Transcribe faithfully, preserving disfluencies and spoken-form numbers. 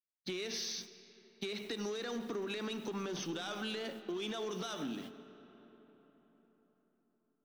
que es que este no era un problema inconmensurable o inabordable.